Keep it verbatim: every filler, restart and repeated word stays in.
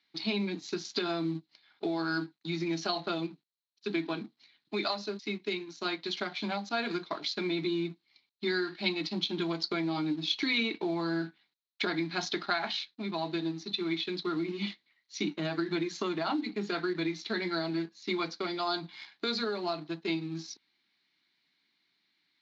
entertainment system or using a cell phone. It's a big one. We also see things like distraction outside of the car. So maybe you're paying attention to what's going on in the street or driving past a crash. We've all been in situations where we see everybody slow down because everybody's turning around to see what's going on. Those are a lot of the things.